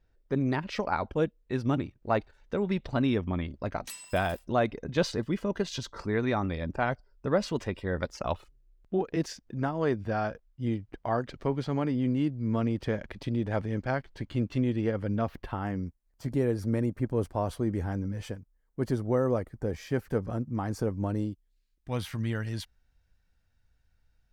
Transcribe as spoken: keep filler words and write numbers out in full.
the natural output is money. Like, there will be plenty of money, like on that. Like, just if we focus just clearly on the impact, the rest will take care of itself. Well, it's not only that you aren't focused on money, you need money to continue to have the impact, to continue to have enough time to get as many people as possibly behind the mission, which is where like the shift of un- mindset of money was for me, or is